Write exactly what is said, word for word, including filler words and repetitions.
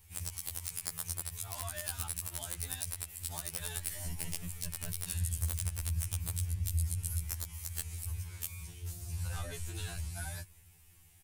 Oh yeah, I'm liking it. Liking it. I'll get to that.